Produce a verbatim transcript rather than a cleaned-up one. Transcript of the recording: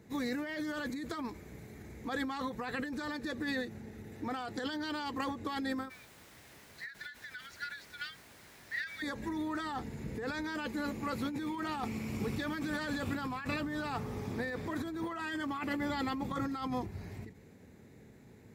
ఇరవై ఐదు వేల జీతం మరి మాకు ప్రకటించాలని చెప్పి మన తెలంగాణ ప్రభుత్వాన్ని మేము చేతులెత్తి నమస్కరిస్తున్నాం. మేము ఎప్పుడు కూడా తెలంగాణ వచ్చినప్పుడు సుంది కూడా ముఖ్యమంత్రి గారు చెప్పిన మాటల మీద మేము ఎప్పటి సుంది కూడా ఆయన మాట మీద నమ్ముకొని ఉన్నాము.